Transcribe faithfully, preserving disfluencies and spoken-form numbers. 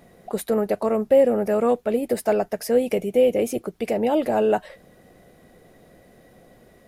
Kustunud ja korrumpeerunud Euroopa Liidus tallatakse õiged ideed ja isikud pigem jalge alla.